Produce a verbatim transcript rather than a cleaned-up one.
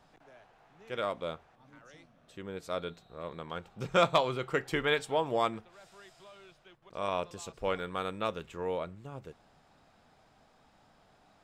Get it up there. Two minutes added. Oh, never mind. That was a quick two minutes. one one. Oh, disappointing, man. Another draw. Another